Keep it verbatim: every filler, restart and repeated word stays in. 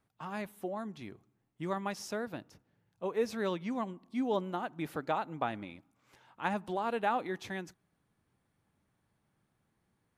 I formed you. You are my servant. O Israel, you, are, you will not be forgotten by me. I have blotted out your trans.